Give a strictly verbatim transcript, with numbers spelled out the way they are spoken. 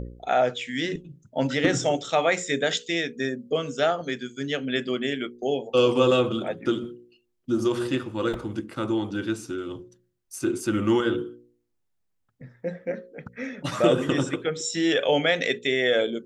à tuer. On dirait son travail, c'est d'acheter des bonnes armes et de venir me les donner, le pauvre. Euh, voilà, Ah, du coup. de les offrir voilà, comme des cadeaux, on dirait, c'est euh, c'est c'est le Noël. Bah oui, c'est comme si Omen était euh, le